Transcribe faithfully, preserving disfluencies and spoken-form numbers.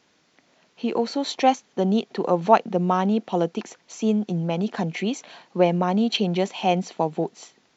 he also stressed the need to avoid the money politics seen in many countries where money changes hands for votes